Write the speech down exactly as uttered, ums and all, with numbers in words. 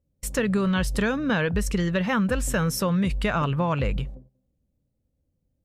Minister Gunnar Strömmer beskriver händelsen som mycket allvarlig.